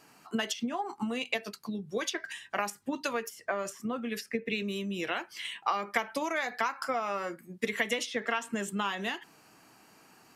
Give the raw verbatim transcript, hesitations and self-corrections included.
Начнем мы этот клубочек распутывать э, с Нобелевской премией мира, э, которая как э, переходящее красное знамя